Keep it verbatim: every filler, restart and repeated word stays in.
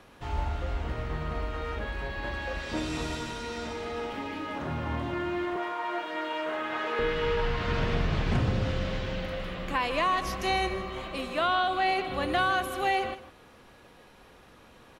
Kayashtin, Yowit, Wanoswit.